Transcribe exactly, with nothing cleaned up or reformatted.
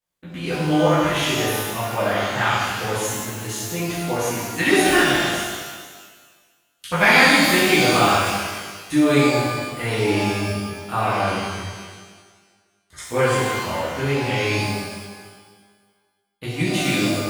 Be more appreciative of what I have, the four sea the distinct four seasons. It is very nice. In fact, I've been thinking about doing a, um what is it called? Doing a a YouTube